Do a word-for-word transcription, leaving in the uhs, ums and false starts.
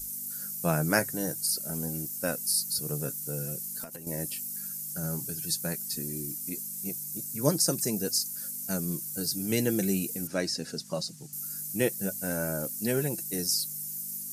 via magnets. I mean, that's sort of at the cutting edge um, with respect to, you, you, you want something that's um, as minimally invasive as possible. Ne uh, Neuralink is